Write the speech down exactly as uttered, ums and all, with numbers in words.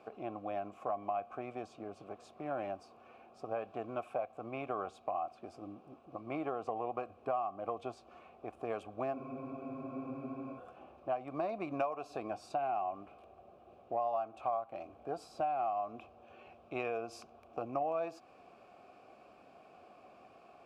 in wind from my previous years of experience, so that it didn't affect the meter response, because the, the meter is a little bit dumb. It'll just, if there's wind. Now you may be noticing a sound while I'm talking. This sound is the noise